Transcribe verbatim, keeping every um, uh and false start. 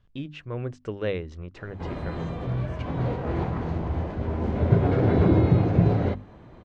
Each moment's delay is an eternity forevermore.